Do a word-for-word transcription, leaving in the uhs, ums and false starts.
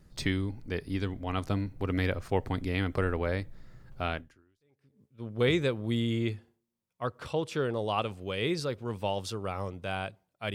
two that either one of them would have made it a four-point game and put it away. Uh, the way that we, our culture in a lot of ways, like revolves around that